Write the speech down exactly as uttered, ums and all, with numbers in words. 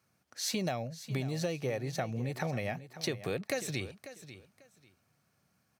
चीनआव बेनि जायगायारि जामुंनि थावनाया जोबोद गाज्रि